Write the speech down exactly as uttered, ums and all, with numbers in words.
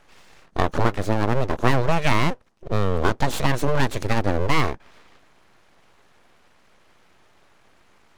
어, 그렇게 생각합니다. 과연 우리가 음, 어떤 시간 승부할지 기대가 되는데